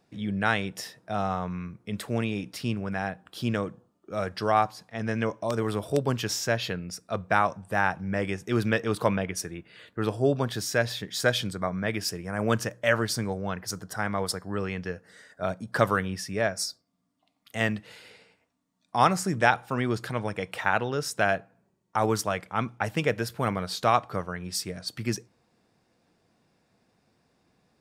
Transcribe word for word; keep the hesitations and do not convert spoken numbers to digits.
Unite um, in twenty eighteen when that keynote uh, dropped, and then there, oh, there was a whole bunch of sessions about that mega. It was it was called Megacity. There was a whole bunch of ses sessions about Megacity, and I went to every single one because at the time I was like really into uh, covering E C S, and honestly, that for me was kind of like a catalyst that I was like, I'm. I think at this point I'm going to stop covering E C S because